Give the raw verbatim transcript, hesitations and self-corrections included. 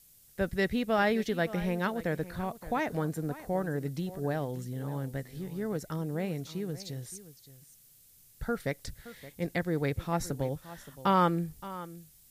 The the people I usually like to hang out with are the co- quiet ones in the corner, the deep wells, you know. And but here, here was Henri, and she was just perfect in every way possible. Um,